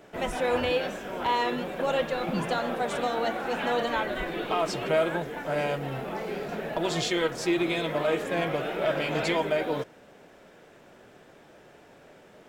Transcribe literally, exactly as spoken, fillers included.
Mister O'Neill, um, what a job he's done, first of all, with, with Northern Ireland. Oh, it's incredible. Um, I wasn't sure I'd see it again in my lifetime, but I mean, the job Michael